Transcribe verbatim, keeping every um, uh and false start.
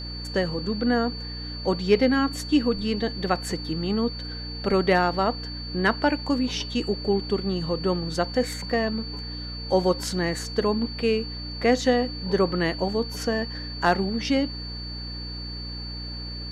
jedenáctého dubna od jedenáct hodin dvacet minut prodávat na parkovišti u Kulturního domu za Teskem ovocné stromky, keře, drobné ovoce a růže